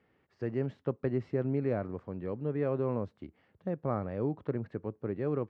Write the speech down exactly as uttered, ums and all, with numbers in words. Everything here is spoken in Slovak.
sedemstopäťdesiat miliárd vo fonde obnovy a odolnosti. To je plán é ú, ktorým chce podporiť európsky